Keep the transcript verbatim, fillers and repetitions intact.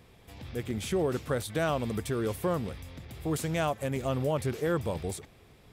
making sure to press down on the material firmly, forcing out any unwanted air bubbles